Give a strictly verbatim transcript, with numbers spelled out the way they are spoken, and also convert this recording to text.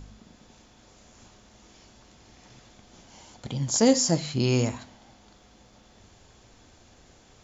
принцесса фея.